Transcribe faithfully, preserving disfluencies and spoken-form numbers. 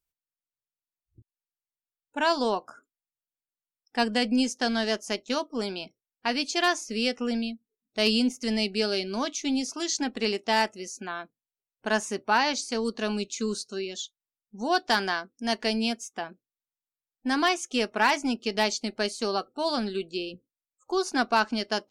Пролог. Когда дни становятся теплыми, а вечера светлыми, таинственной белой ночью неслышно прилетает весна. Просыпаешься утром и чувствуешь: вот она, наконец-то. На майские праздники дачный поселок полон людей. Вкусно пахнет от